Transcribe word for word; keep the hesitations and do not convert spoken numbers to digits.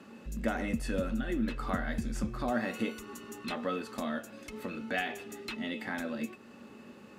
got into, not even a car accident, some car had hit my brother's car from the back, and it kind of like